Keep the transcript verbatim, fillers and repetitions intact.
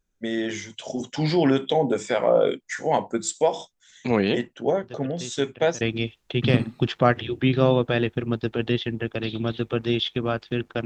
mais je trouve toujours le temps de faire, euh, tu vois, un peu de sport. Oui। Et toi, मध्य comment प्रदेश se inter passe? करेंगे, ठीक है। कुछ part UP का होगा पहले, फिर मध्य प्रदेश इंटर करेंगे, मध्य प्रदेश के बाद फिर